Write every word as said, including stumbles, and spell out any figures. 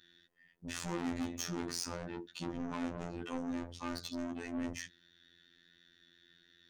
Before you get too excited, keep in mind that it only applies to the dimension.